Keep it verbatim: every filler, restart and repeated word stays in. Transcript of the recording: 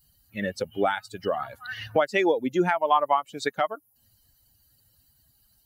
and it's a blast to drive. Well, I tell you what, we do have a lot of options to cover.